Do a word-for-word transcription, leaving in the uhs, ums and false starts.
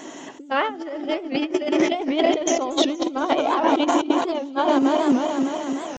Mère, je révise très vite son jugement et apprécie tellement.